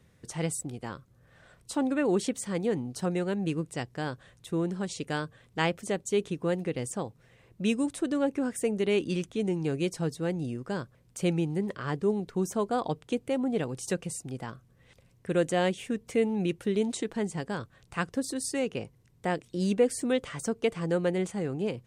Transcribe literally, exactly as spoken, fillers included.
잘했습니다. 천구백오십사 년 저명한 미국 작가 존 허시가 라이프 잡지에 기고한 글에서 미국 초등학교 학생들의 읽기 능력이 저조한 이유가 재미있는 아동 도서가 없기 때문이라고 지적했습니다. 그러자 휴튼 미플린 출판사가 닥터 수스에게 딱 이백이십오 개 단어만을 사용해